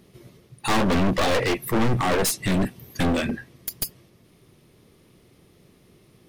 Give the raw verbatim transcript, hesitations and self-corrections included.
Album by a foreign artist in Finland.